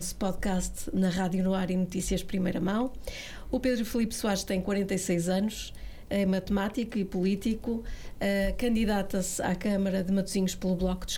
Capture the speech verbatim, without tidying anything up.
podcast na Rádio No Ar e Notícias Primeira Mão. O Pedro Filipe Soares tem quarenta e seis anos, é matemático e político, uh, candidata-se à Câmara de Matosinhos pelo Bloco de